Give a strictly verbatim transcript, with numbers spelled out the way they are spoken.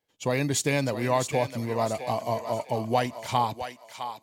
So I understand that so we are talking about a, a, a, a white cop